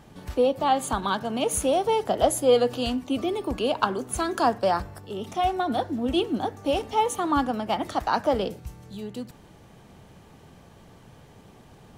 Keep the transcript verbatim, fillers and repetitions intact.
PayPal සමාගමේ සේවය කළ සේවකයන් තිදෙනෙකුගේ අලුත් සංකල්පයක්. ඒකයි මම මුලින්ම PayPal සමාගම ගැන කතා කළේ. YouTube